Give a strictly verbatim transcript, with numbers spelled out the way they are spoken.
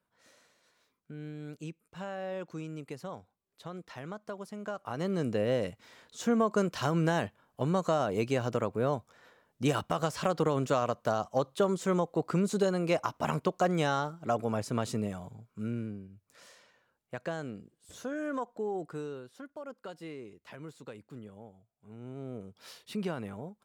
음, 이팔구이 님께서 전 닮았다고 생각 안 했는데 술 먹은 다음 날 엄마가 얘기하더라고요. 네 아빠가 살아 돌아온 줄 알았다. 어쩜 술 먹고 금수되는 게 아빠랑 똑같냐? 라고 말씀하시네요. 음, 약간 술 먹고 그 술버릇까지 닮을 수가 있군요. 음, 신기하네요.